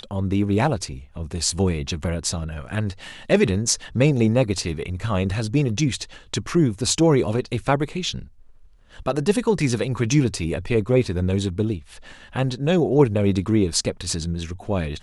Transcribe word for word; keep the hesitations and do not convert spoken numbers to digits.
on the reality of this voyage of Verrazzano, and evidence, mainly negative in kind, has been adduced to prove the story of it a fabrication. But the difficulties of incredulity appear greater than those of belief, and no ordinary degree of scepticism is required